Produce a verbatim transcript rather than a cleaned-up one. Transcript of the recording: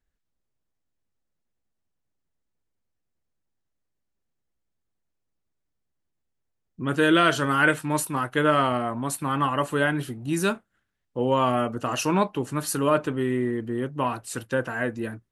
ما تقلقش، انا عارف مصنع كده، مصنع انا اعرفه يعني في الجيزة. هو بتاع شنط وفي نفس الوقت بي... بيطبع تيشيرتات عادي يعني.